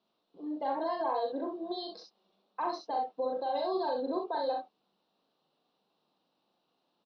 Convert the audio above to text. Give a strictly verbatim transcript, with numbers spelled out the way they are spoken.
Integrada al Grup Mixt, ha estat portaveu del grup en la